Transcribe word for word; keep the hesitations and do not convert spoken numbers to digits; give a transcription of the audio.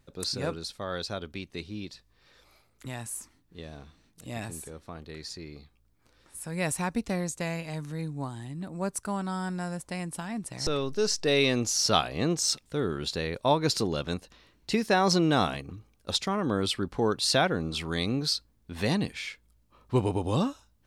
episode yep. as far as how to beat the heat. Yes. Yeah. Yes. You can go find A C. So, yes, happy Thursday, everyone. What's going on uh, this day in science, Eric? So, this day in science, Thursday, August eleventh, two thousand nine, astronomers report Saturn's rings vanish. What, what, what, what?